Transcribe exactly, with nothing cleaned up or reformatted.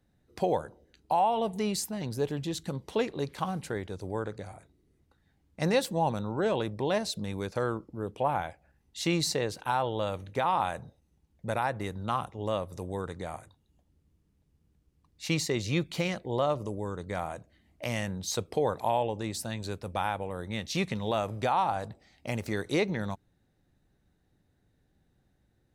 port. All of these things that are just completely contrary to the Word of God. And this woman really blessed me with her reply. She says, I loved God, but I did not love the Word of God. She says, you can't love the Word of God and support all of these things that the Bible are against. You can love God, and if you're ignorant